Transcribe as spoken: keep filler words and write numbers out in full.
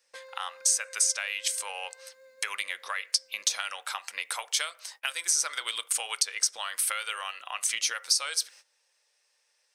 um, set the stage for building a great internal company culture. And I think this is something that we look forward to exploring further on, on future episodes.